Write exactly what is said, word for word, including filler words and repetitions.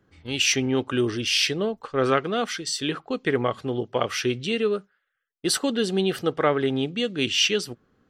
Еще неуклюжий щенок, разогнавшись, легко перемахнул упавшее дерево и, сходу изменив направление бега, исчез в